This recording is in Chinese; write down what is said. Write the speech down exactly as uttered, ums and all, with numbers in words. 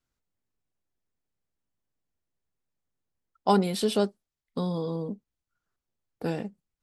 哦，你是说，嗯，对，